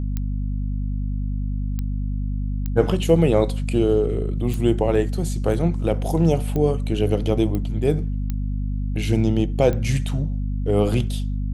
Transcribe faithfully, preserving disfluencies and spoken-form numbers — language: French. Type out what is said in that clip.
Mais après, tu vois, moi, il y a un truc euh, dont je voulais parler avec toi, c'est par exemple, la première fois que j'avais regardé Walking Dead, je n'aimais pas du tout euh, Rick.